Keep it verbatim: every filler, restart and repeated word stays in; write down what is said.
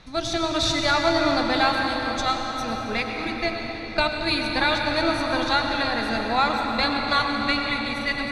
Свършено разширяване на набелязаните участъци на колекторите, както и изграждане на задържателен резервоар с обем от над две хиляди